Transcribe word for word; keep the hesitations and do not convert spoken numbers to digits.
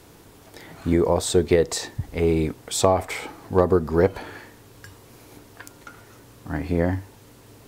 You also get a soft rubber grip right here.